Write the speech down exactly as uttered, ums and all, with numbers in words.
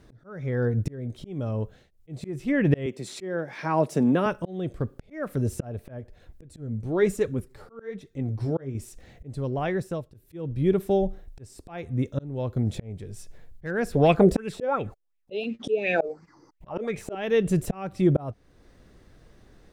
her hair during chemo, and she is here today to share how to not only prepare for this side effect, but to embrace it with courage and grace, and to allow yourself to feel beautiful despite the unwelcome changes. Paris, welcome to the show. Thank you. I'm excited to talk to you about